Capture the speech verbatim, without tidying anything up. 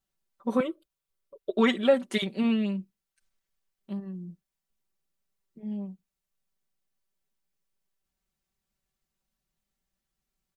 อุ้ยอุ้ยเรื่องจริงอืมอืมอืม